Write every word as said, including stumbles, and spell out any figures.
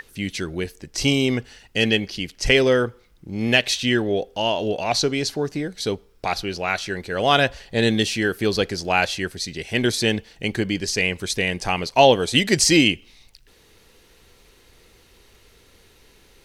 future with the team. And then Keith Taylor, next year will uh, will also be his fourth year, so possibly his last year in Carolina. And then this year, it feels like his last year for C J Henderson, and could be the same for Stan Thomas Oliver. So you could see